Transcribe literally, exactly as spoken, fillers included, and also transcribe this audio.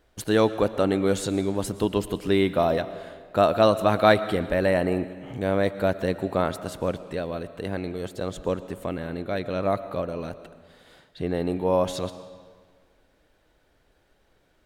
Sitä joukkuetta on, niin kuin, jos sä niin kuin vasta tutustut liigaan ja katsot vähän kaikkien pelejä, niin mä veikkaan, että ei kukaan sitä sporttia valitse. Ihan niin kuin jos siellä on sporttifaneja, niin kaikilla rakkaudella, että siinä ei niin kuin ole sellaista